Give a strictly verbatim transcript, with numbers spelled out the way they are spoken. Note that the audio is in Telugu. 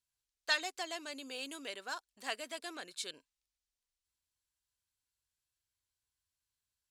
తళతళమని మేను మెఱవ ధగధగ మనుచున్